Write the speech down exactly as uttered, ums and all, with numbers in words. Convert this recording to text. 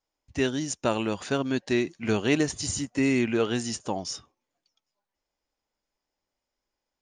caractérisent par leur fermeté, leur élasticité et leur résistance.